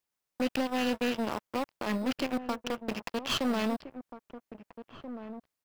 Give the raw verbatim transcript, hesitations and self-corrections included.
Mittlerweile bilden auch Blogs einen wichtigen Faktor für die kritische Meinungsbildung.